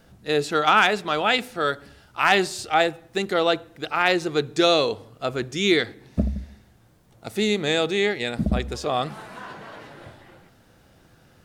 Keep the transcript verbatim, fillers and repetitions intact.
is her eyes. My wife, her eyes, I think, are like the eyes of a doe, of a deer. A female deer, you know, like the song.